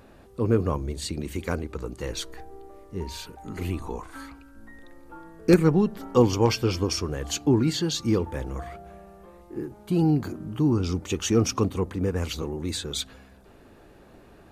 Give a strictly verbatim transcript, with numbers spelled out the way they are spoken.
El meu nom, insignificant i pedantesc, és Rigor. He rebut els vostres dos sonets, Ulisses i el Pènor. Tinc dues objeccions contra el primer vers de l'Ulisses.